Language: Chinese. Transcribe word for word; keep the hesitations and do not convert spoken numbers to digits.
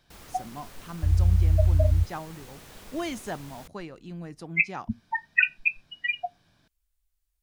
什么他们中间不能交流？为什么会有因为宗教